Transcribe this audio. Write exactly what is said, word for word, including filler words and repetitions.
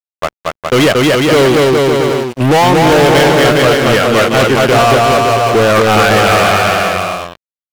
So yeah, so yeah, so, so, so, so long live, yeah, yeah, yeah, yeah, yeah, yeah, where I.